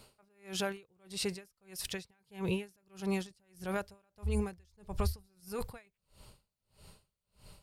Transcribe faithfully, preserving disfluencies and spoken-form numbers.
jeżeli urodzi się dziecko, jest wcześniakiem i jest zagrożenie życia i zdrowia, to ratownik medyczny po prostu w zwykłej